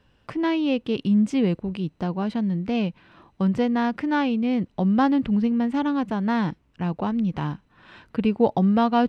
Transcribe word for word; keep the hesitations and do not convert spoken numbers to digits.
큰아이에게 인지 왜곡이 있다고 하셨는데 언제나 큰아이는 엄마는 동생만 사랑하잖아 라고 합니다. 그리고 엄마가